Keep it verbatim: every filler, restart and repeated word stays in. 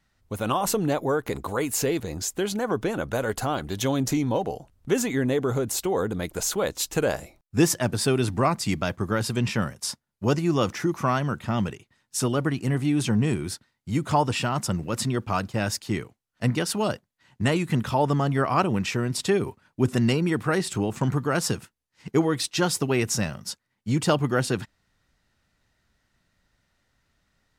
With an awesome network and great savings, there's never been a better time to join T-Mobile. Visit your neighborhood store to make the switch today. This episode is brought to you by Progressive Insurance. Whether you love true crime or comedy, celebrity interviews or news, you call the shots on what's in your podcast queue. And guess what? Now you can call them on your auto insurance too, with the Name Your Price tool from Progressive. It works just the way it sounds. You tell Progressive...